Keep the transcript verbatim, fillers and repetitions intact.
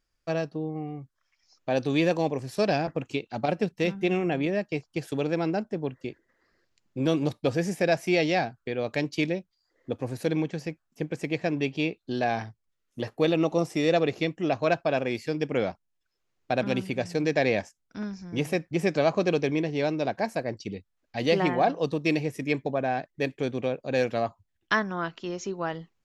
para tu, para tu vida como profesora, ¿ah? Porque aparte ustedes tienen una Ujú. vida que, es- que es súper demandante porque no, no, no sé si será así allá, pero acá en Chile los profesores muchos se- siempre se quejan de que la, la escuela no considera, por ejemplo, las horas para revisión de pruebas, para planificación Ujú. de tareas. Y Ujú. ese, y ese trabajo te lo terminas llevando a la casa acá en Chile. ¿Allá es igual Claro. o tú tienes ese tiempo para dentro de tu hora de trabajo? Ah, no, aquí es igual.